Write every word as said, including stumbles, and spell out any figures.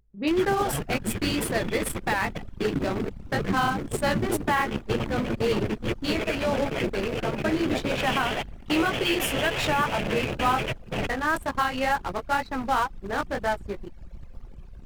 Windows XP service pack एकम तथा service pack एकम ए इत्येतयोः कृते कंपनी विशेषः किमपि सुरक्षा अपडेट वा घटनासहाय अवकाशं वा न प्रदास्यति।